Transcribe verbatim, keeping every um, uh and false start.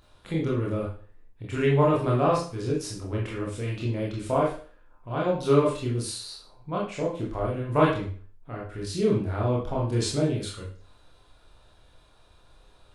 Kingle River, and during one of my last visits in the winter of eighteen eighty-five, I observed he was much occupied in writing, I presume now upon this manuscript.